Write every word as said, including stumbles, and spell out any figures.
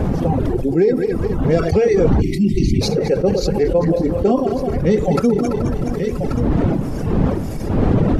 Doublé, mais après, euh, jusqu'à quatorze, ça fait pas beaucoup de temps, mais on double. Et on double.